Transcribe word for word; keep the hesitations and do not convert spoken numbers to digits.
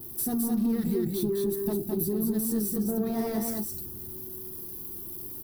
Someone here who hears people's illnesses, the boy asked.